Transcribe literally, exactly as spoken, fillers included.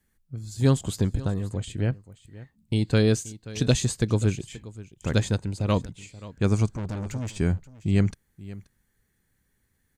w związku z tym pytaniem właściwie. I to jest, czy da się z tego wyżyć? Tak. Czy da się na tym zarobić? Ja zawsze odpowiadam, oczywiście. Jem